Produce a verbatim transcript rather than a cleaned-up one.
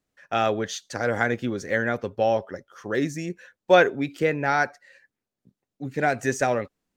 uh, which Tyler Heinicke was airing out the ball like crazy. But we cannot, we cannot diss out on